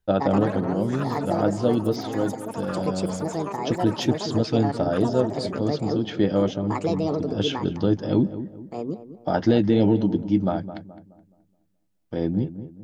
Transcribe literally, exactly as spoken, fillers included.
هتعملها كمراوي، هتزود بس شوية شوكليت شيبس مثلا انت عايزها، شوكليت بس شيبس مثلا انت متزودش عايزها، بس متزودش بس ما تزودش فيها قوي عشان انت وهتلاقي الدنيا ما برضه بتجيب تبقاش في معاك. الدايت قوي. فاهمني؟ وهتلاقي الدنيا برضو بتجيب معاك. فاهمني؟